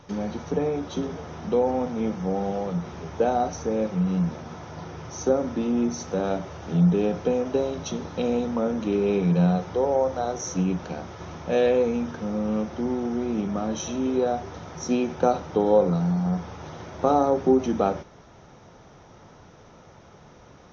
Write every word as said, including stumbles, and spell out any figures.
Linha de frente, Dona Ivone da Serrinha, sambista independente em Mangueira. Dona Zica é encanto e magia, se cartola, palco de batalha.